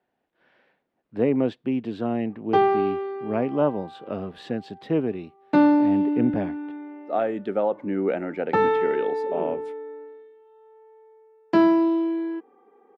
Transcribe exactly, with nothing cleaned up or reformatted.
They must be designed with the right levels of sensitivity and impact. I develop new energetic materials of